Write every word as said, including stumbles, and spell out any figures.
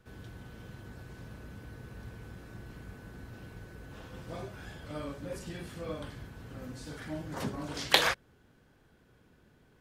Well, uh, let's give uh, uh, Mister Fong a round of applause.